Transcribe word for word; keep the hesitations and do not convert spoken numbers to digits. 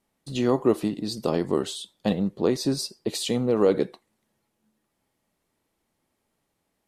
Its geography is diverse and in places extremely rugged.